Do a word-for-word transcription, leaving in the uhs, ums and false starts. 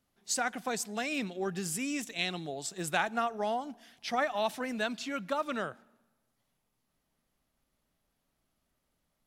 Sacrifice lame or diseased animals. Is that not wrong? Try offering them to your governor.